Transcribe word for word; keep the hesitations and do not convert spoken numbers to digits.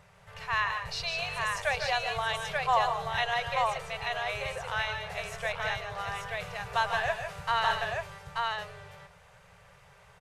Cat. She is a straight down the line straight down the line, and I guess in many ways I'm a straight down the line straight down mother. Um, um,